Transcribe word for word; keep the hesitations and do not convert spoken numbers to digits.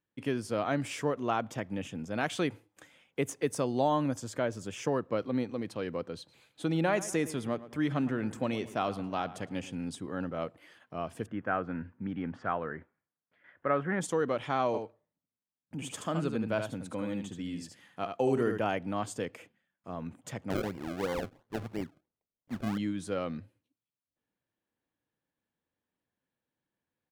because uh, I'm short lab technicians, and actually, it's it's a long that's disguised as a short. But let me let me tell you about this. So in the United States, there's about three hundred twenty-eight thousand lab technicians who earn about uh, fifty thousand medium salary. But I was reading a story about how there's tons of investments going into these uh, odor diagnostic um, technology, where you can use. Um,